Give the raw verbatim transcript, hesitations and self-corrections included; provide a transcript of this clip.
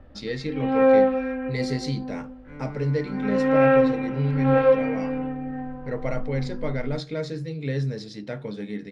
así decirlo, porque necesita aprender inglés para conseguir un mejor trabajo. Pero para poderse pagar las clases de inglés necesita conseguir